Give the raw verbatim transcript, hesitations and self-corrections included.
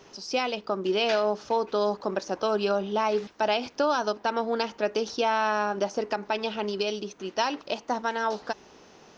sociales con videos, fotos, conversatorios, live. Para esto adoptamos una estrategia de hacer campañas a nivel distrital. Estas van a buscar